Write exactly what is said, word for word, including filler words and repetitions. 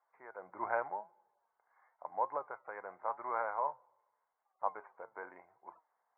jeden druhému a modlete se jeden za druhého, abyste byli uzdraveni.